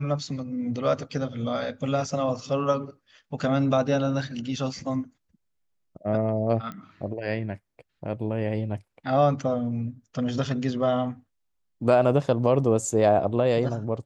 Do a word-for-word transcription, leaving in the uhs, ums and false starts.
نفسه من دلوقتي كده في ال- كلها سنة واتخرج، وكمان بعدين انا داخل الجيش اصلا. آه. الله يعينك. الله يعينك. اه انت انت مش داخل الجيش بقى يا عم؟ لا، أنا داخل برضه، بس يعني الله يعينك داخل برضه.